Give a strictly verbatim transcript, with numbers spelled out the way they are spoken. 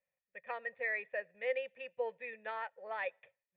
The commentary says many people do not like